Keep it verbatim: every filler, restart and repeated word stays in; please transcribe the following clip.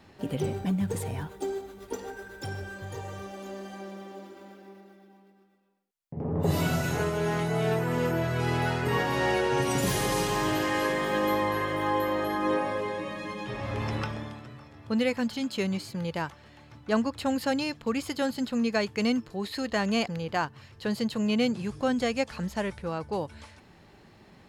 이들을 만나보세요. 오늘의 컨트린 주요 뉴스입니다. 영국 총선이 보리스 존슨 총리가 이끄는 보수당의 입니다. 존슨 총리는 유권자에게 감사를 표하고